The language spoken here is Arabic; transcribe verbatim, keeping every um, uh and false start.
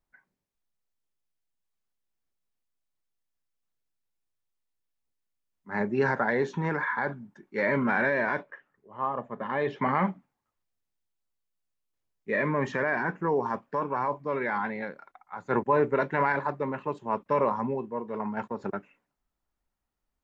ما هي دي هتعيشني لحد يا اما الاقي اكل وهعرف اتعايش معاه، يا اما مش هلاقي اكل وهضطر هفضل يعني هسرفايف بالاكل معايا لحد ما يخلص، وهضطر هموت برضه لما يخلص الاكل.